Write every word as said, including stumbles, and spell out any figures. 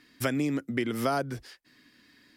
בנים בלבד.